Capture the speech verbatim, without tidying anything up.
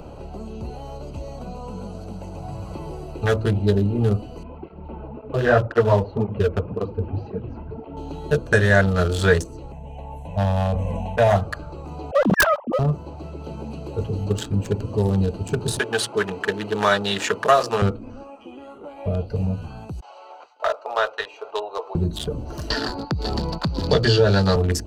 Эту героиню... Ну, я открывал сумки, это просто писец. Это реально жесть. А, так. А? Тут больше ничего такого нету. Что-то сегодня скудненько. Видимо, они еще празднуют. Поэтому... Поэтому это еще долго будет все. Побежали на английский.